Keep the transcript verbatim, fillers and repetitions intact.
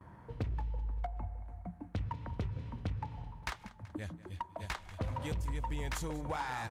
Yeah, yeah, yeah. Guilty of being too wild.